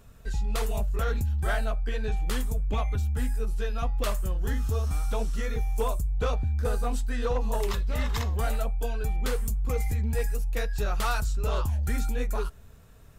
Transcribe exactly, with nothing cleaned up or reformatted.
You know I'm flirty, riding up in this wiggle, bumping speakers and I'm puffing reefer. Don't get it fucked up, cause I'm still holding eagle. Run up on this whip, you pussy niggas catch a hot slug. These niggas